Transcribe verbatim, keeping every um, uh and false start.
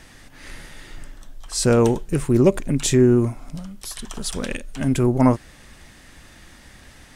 So if we look into, let's do it this way, into one of